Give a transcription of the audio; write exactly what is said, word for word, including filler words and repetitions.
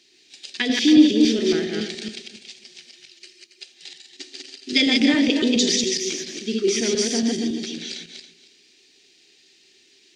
al fine di informarla della grave ingiustizia di cui sono stata vittima.